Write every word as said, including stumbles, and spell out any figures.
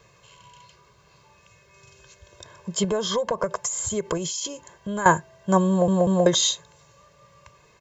у тебя жопа как все поищи на нам больше